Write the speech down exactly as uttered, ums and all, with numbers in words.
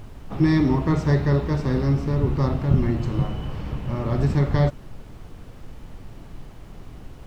अपने मोटरसाइकिल का साइलेंसर उतार कर नहीं चला। राज्य सरकार